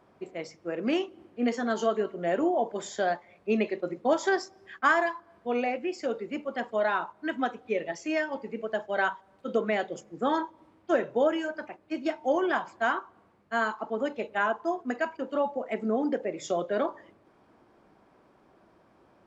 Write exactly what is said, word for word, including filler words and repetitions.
τη θέση του Ερμή. Είναι σαν ένα ζώδιο του νερού, όπως είναι και το δικό σας. Άρα βολεύει σε οτιδήποτε αφορά πνευματική εργασία, οτιδήποτε αφορά τον τομέα των σπουδών, το εμπόριο, τα ταξίδια, όλα αυτά α, από εδώ και κάτω με κάποιο τρόπο ευνοούνται περισσότερο.